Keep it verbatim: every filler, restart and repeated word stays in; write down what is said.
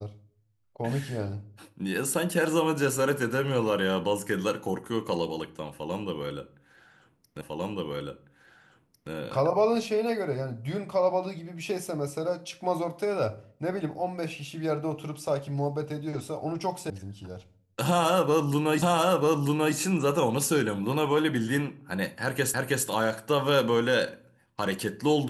Komik yani. Niye sanki her zaman cesaret edemiyorlar ya. Bazı kediler korkuyor kalabalıktan falan da böyle. Ne falan da böyle. Ee, Kalabalığın şeyine göre yani düğün kalabalığı gibi bir şeyse mesela çıkmaz ortaya da ne bileyim on beş kişi bir yerde oturup sakin muhabbet ediyorsa onu çok sev bizimkiler. Ha ben Luna ha ben Luna için zaten onu söylüyorum. Luna böyle bildiğin hani herkes herkes de ayakta ve böyle hareketli